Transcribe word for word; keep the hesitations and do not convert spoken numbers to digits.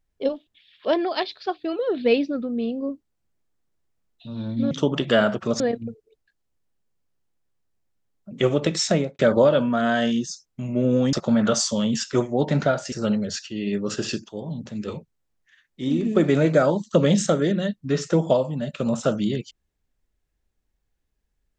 Eu, eu não- acho que só fui uma vez no domingo. Hum, Não Muito obrigado pela. lembro. Eu vou ter que sair aqui agora, mas muitas recomendações. Eu vou tentar assistir os animes que você citou, entendeu? E foi Uhum. bem legal também saber, né, desse teu hobby, né, que eu não sabia.